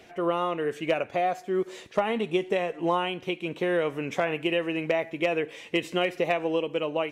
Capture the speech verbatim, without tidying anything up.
around, or if you got a pass through, trying to get that line taken care of and trying to get everything back together, it's nice to have a little bit of light